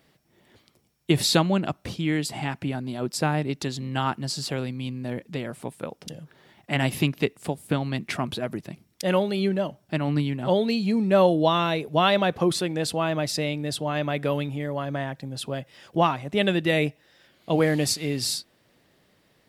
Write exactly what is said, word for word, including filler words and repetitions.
if someone appears happy on the outside, it does not necessarily mean they're, they are fulfilled. Yeah. And I think that fulfillment trumps everything. And only you know. And only you know. Only you know why. Why am I posting this? Why am I saying this? Why am I going here? Why am I acting this way? Why? At the end of the day, awareness is